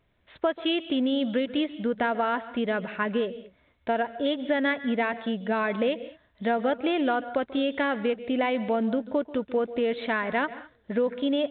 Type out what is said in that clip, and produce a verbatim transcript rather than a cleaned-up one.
त्यसपछि तिनी ब्रिटिस दूतावासतिर भागे, तर एकजना इराकी गार्डले रगतले लतपतिएका व्यक्तिलाई बन्दुकको टुप्पो तेर्स्याएर रोकिने